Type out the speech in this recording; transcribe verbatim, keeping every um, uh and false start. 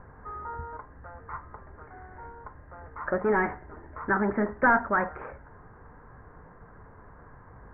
Because, you know, nothing so stuck like